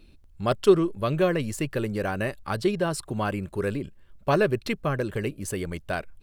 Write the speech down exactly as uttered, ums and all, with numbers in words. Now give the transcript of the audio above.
மற்றொரு வங்காள இசைக்கலைஞரான அஜய் தாஸ் குமாரின் குரலில் பல வெற்றிப் பாடல்களை இசையமைத்தார்.